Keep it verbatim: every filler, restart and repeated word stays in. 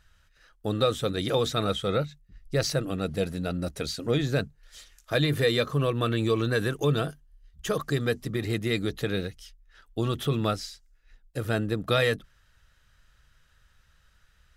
Ondan sonra ya o sana sorar ya sen ona derdini anlatırsın. O yüzden halifeye yakın olmanın yolu nedir? Ona çok kıymetli bir hediye götürerek, unutulmaz, efendim gayet